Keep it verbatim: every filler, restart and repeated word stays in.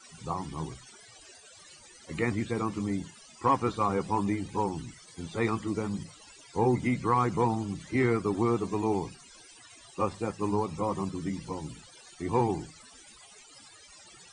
thou knowest. Again he said unto me, Prophesy upon these bones, and say unto them, O ye dry bones, hear the word of the Lord. Thus saith the Lord God unto these bones, Behold,